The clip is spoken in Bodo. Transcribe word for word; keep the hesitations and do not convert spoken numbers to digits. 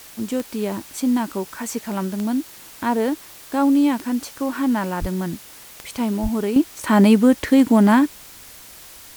ज्य'तिया चिन्नाखौ खासि खालामदोंमोन आरो गावनि आखान्थिखौ हाना लादोंमोन, फिथाइ महरै सानैबो थै गना